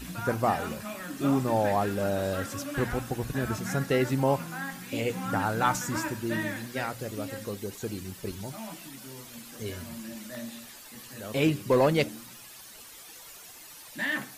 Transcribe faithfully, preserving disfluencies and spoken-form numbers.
intervallo, uno al poco prima del sessantesimo, e dall'assist di Vignato è arrivato il gol di Orsolini, il primo, e, e il Bologna